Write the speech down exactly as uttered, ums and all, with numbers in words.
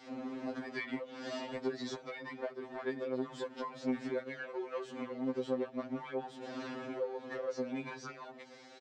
Entonces, si son noventa y cuatro y cuarenta los dos, entonces significa que los unos son los números son los más nuevos, los que vas a